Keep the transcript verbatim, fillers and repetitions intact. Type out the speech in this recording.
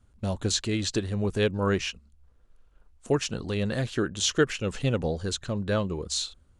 Malchus gazed at him with admiration. Fortunately, an accurate description of Hannibal has come down to us.